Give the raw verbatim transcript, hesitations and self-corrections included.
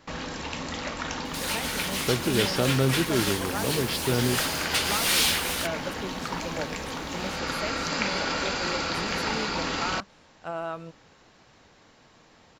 Bence ya sen bence de öyle olurdun ama işte hani da pessoas como como sucesso, né? Um,